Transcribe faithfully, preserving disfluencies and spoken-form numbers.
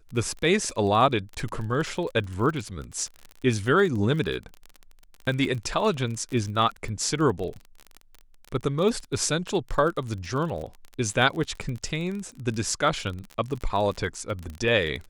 the space allotted to commercial advertisements is very limited, and the intelligence is not considerable. But the most essential part of the journal is that which contains the discussion of the politics of the day.